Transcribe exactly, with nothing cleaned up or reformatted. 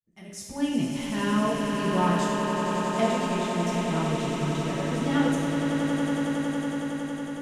and explaining how we watch education and technology come together. Because now it's